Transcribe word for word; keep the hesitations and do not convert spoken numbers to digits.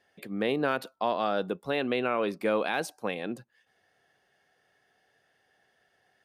may not uh, the plan may not always go as planned.